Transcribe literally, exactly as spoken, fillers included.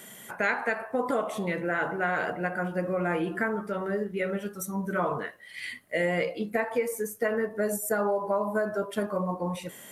Tak, tak potocznie dla, dla, dla każdego laika, no to my wiemy, że to są drony. I takie systemy bezzałogowe do czego mogą się